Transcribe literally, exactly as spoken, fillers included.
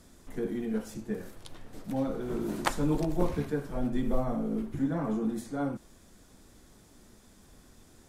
universitaire. Moi, euh, ça nous renvoie peut-être à un débat euh, plus large en islam.